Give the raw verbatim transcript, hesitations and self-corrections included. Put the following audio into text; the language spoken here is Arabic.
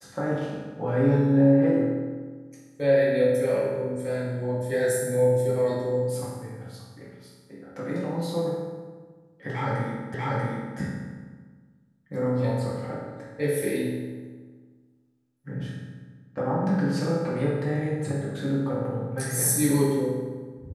فاعل وهي العلم. فاعل يطفئ أرضون، فاعل نون فيها سنون فيها رضون. صحيح صحيح صحيح. طب ايه العنصر الحديد الحديد ايه رمز عنصر الحديد؟ اف اي. ماشي. طب عندك الصيغة الكيميائية بتاعت ثاني أكسيد الكربون ما هي؟ سي او اتنين.